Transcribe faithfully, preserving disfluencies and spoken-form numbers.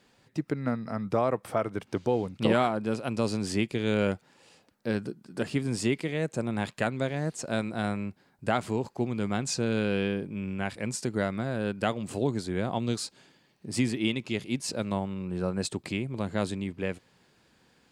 typen en, en daarop verder te bouwen, toch? Ja, dat is, en dat is een zekere... Uh, d- dat geeft een zekerheid en een herkenbaarheid. En, en daarvoor komen de mensen naar Instagram. Hè. Daarom volgen ze. Hè. Anders zien ze ene keer iets en dan, dan is het oké, okay, maar dan gaan ze niet blijven.